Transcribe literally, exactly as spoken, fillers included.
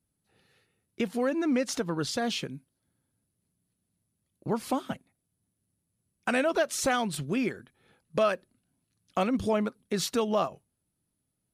If we're in the midst of a recession, we're fine. And I know that sounds weird, but unemployment is still low.